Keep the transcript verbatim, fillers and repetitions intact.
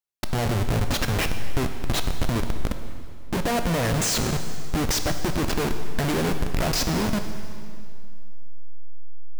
Without an answer, do you expect it to take any other capacity?